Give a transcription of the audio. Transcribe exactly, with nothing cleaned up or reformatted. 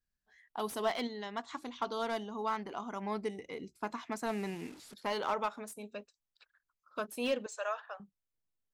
او سواء المتحف الحضارة اللي هو عند الاهرامات اللي اللي اتفتح مثلا من خلال الاربع خمس سنين فاتوا. خطير بصراحة.